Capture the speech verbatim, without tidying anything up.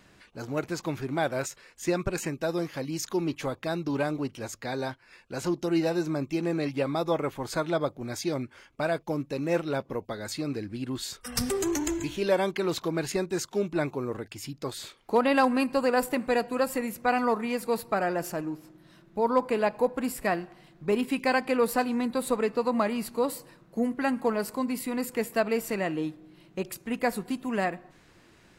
Las muertes confirmadas se han presentado en Jalisco, Michoacán, Durango y Tlaxcala. Las autoridades mantienen el llamado a reforzar la vacunación para contener la propagación del virus. Vigilarán que los comerciantes cumplan con los requisitos. Con el aumento de las temperaturas se disparan los riesgos para la salud, por lo que la Copriscal verificará que los alimentos, sobre todo mariscos, cumplan con las condiciones que establece la ley, explica su titular.